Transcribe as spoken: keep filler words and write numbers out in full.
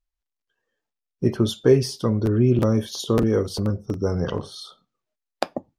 It was based on the real-life story of Samantha Daniels.